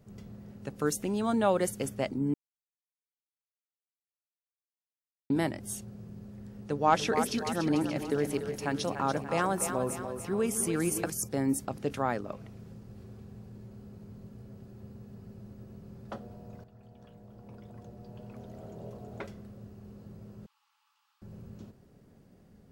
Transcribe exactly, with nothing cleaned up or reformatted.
The first thing you will notice is that minutes. The washer is determining if there is a potential out-of-balance load through a series of spins of the dry load.